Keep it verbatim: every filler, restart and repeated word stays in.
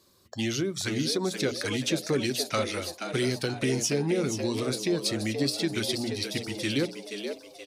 ниже в зависимости от количества лет стажа. При этом пенсионеры в возрасте от семидесяти до семидесяти пяти лет